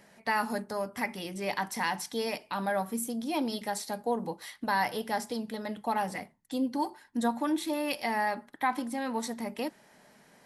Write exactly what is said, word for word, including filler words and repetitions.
একটা হয়তো থাকে যে আচ্ছা আজকে আমার অফিসে গিয়ে আমি এই কাজটা করব বা এই কাজটা ইমপ্লিমেন্ট করা যায়, কিন্তু যখন সে ট্রাফিক জ্যামে বসে থাকে